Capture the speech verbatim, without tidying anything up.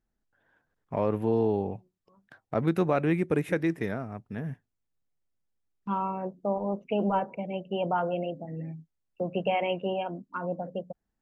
और वो अभी तो बारहवीं की परीक्षा दी थी ना आपने? हाँ, तो उसके बाद कह रहे हैं कि अब आगे नहीं पढ़ना है, क्योंकि कह रहे हैं कि अब आगे पढ़ के